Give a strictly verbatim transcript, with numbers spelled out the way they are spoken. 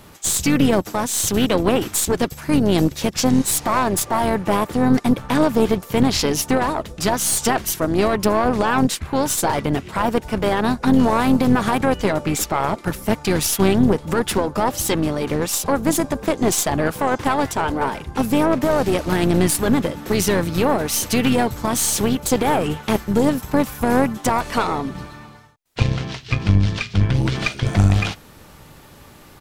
Studio Plus Suite awaits with a premium kitchen, spa-inspired bathroom, and elevated finishes throughout. Just steps from your door, lounge poolside in a private cabana, unwind in the hydrotherapy spa, perfect your swing with virtual golf simulators, or visit the fitness center for a Peloton ride. Availability at Langham is limited. Reserve your Studio Plus Suite today at live preferred dot com.